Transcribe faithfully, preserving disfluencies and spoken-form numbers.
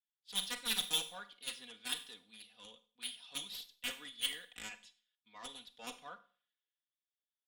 So Technically the Ballpark is an event that we ho- we host every year at Marlins Ballpark.